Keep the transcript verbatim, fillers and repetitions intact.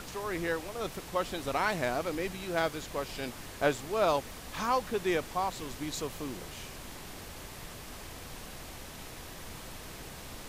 Story here, one of the th questions that I have, and maybe you have this question as well, how could the apostles be so foolish?